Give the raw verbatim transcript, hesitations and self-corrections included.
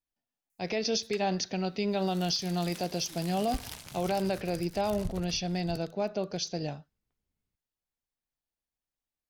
Aquells aspirants que no tinguen la nacionalitat espanyola hauran d'acreditar un coneixement adequat del castellà.